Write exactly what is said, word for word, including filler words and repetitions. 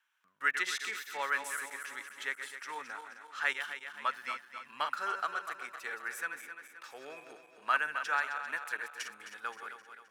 ꯕ꯭ꯔꯤꯇꯤꯁꯀꯤ foreign secretary ꯖꯦꯛ Straw ꯍꯥꯏꯈꯤ ꯃꯗꯨꯗꯤ ꯃꯈꯜ ꯑꯃꯠꯇꯒꯤ ꯇꯦꯔꯣꯔꯤꯖꯝꯒꯤ ꯊꯧꯑꯣꯡꯕꯨ ꯃꯔꯝ ꯆꯥꯏ ꯅꯠꯇ꯭ꯔꯒ ꯆꯨꯝꯃꯤꯅ ꯂꯧꯔꯣꯏ꯫